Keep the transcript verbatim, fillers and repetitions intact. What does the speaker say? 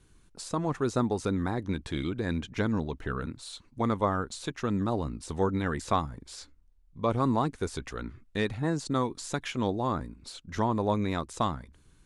Somewhat resembles in magnitude and general appearance one of our citron melons of ordinary size. But unlike the citron, it has no sectional lines drawn along the outside.